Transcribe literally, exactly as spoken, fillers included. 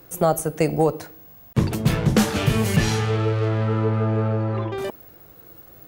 шестнадцатый год.